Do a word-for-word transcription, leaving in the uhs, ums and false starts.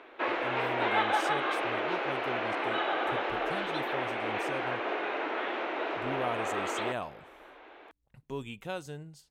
And then in game six, when it looked like Golden State could potentially force a game seven, blew out his A C L. Boogie Cousins